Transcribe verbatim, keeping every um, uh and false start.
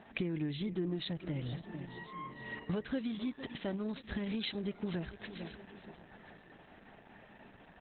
Archéologie de Neuchâtel. Votre visite s'annonce très riche en découvertes.